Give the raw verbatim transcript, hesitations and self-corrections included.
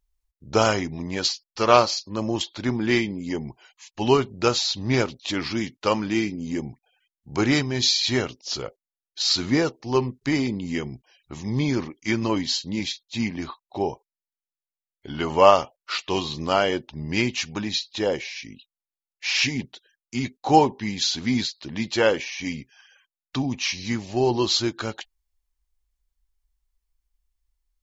Дай мне страстным устремлением вплоть до смерти жить томленьем, бремя сердца светлым пеньем в мир иной снести легко. Льва, что знает меч блестящий, щит и копий свист летящий, тучьи волосы, как